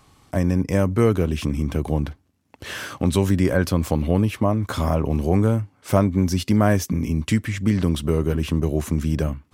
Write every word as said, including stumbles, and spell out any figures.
einen eher bürgerlichen Hintergrund. Und so wie die Eltern von Honigmann, Kral und Runge, fanden sich die meisten in typisch bildungsbürgerlichen Berufen wieder.